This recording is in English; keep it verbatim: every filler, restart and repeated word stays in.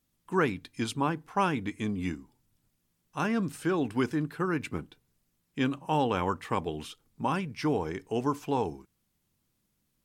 Great is my pride in you. I am filled with encouragement. In all our troubles, my joy overflows.